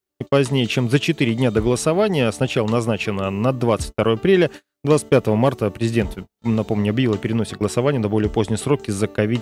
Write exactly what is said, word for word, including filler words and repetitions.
не позднее, чем за четыре дня до голосования. Сначала назначено на двадцать второе апреля. двадцать пятого марта президент, напомню, объявил о переносе голосования на более поздний срок из-за ковид